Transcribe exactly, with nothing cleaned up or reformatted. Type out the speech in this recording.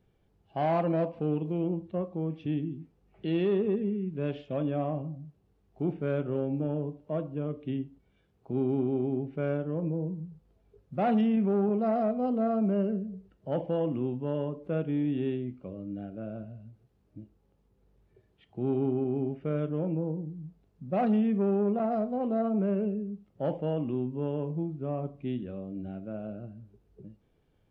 Hármat fordultak kocsi, édesanyám, kuferromot adja ki, kuferromot. Behívó levelemet, a faluba terüljék a nevet. S kuferromot, behívó levelemet, a faluba húzzák ki a nevet.